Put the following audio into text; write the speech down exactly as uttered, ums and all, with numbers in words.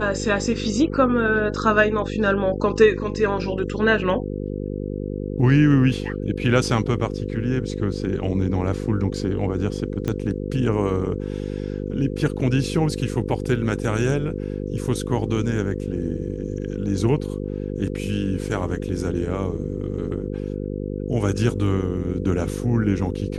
Bah, c'est assez physique comme euh, travail, non, finalement, quand t'es quand t'es en jour de tournage, non? Oui, oui, oui. Et puis là, c'est un peu particulier parce que c'est, on est dans la foule, donc c'est, on va dire, c'est peut-être les pires, euh, les pires conditions parce qu'il faut porter le matériel, il faut se coordonner avec les, les autres et puis faire avec les aléas, euh, on va dire, de, de la foule, les gens qui